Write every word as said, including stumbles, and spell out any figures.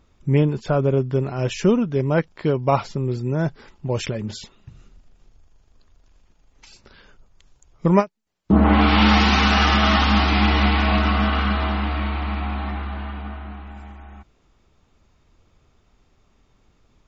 Men Sadriddin Ashur. Demak, bahsimizni boshlaymiz. Hurmat